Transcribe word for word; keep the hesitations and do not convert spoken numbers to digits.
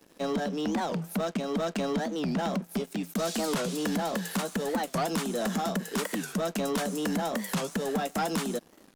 and let me know. Fucking look and let me know. If you fucking let me know. Fuck a wife, I need a hoe. If you fucking let me know. Fuck a wife, I need a